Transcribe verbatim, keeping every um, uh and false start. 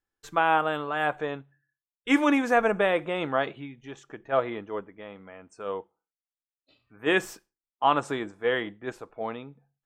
smiling, laughing. Even when he was having a bad game, right? He just could tell he enjoyed the game, man. So this, honestly, is very disappointing